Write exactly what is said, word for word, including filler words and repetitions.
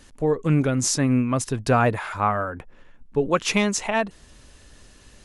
Poor Ungan Singh must have died hard. But what chance had